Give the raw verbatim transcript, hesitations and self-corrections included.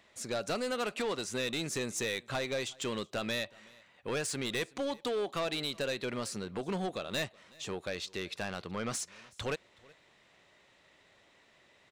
ですが、残念ながら今日はですね、林先生、海外出張のため、お休み、レポートを代わりにいただいておりますので、僕の方からね、紹介していきたいなと思います。トレ